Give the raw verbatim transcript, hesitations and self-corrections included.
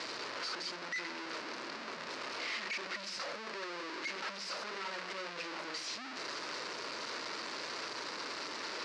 société, je puisse trop, de, je puisse trop dans la tête, je grossis.